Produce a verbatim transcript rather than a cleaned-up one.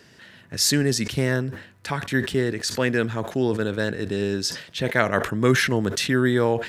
As soon as you can, talk to your kid, explain to them how cool of an event it is, check out our promotional material,